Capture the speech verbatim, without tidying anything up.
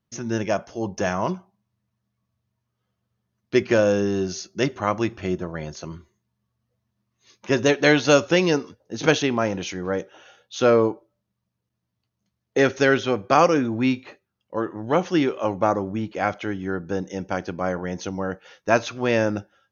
and then it got pulled down because they probably paid the ransom. Because there, there's a thing, in, especially in my industry, right? So if there's about a week or roughly about a week after you've been impacted by a ransomware, that's when